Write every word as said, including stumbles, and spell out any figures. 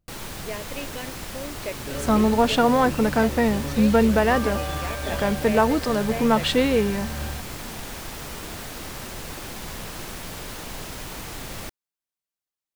C'est un endroit charmant et qu'on a quand même fait une bonne balade. On a quand même fait de la route, on a beaucoup marché et...